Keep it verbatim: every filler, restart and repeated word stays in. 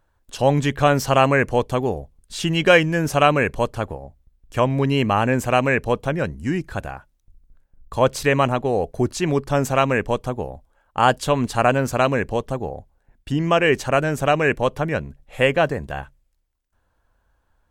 정직한 사람을 벗하고 신의가 있는 사람을 벗하고 견문이 많은 사람을 벗하면 유익하다. 거칠에만 하고 곧지 못한 사람을 벗하고 아첨 잘하는 사람을 벗하고 빈말을 잘하는 사람을 벗하면 해가 된다.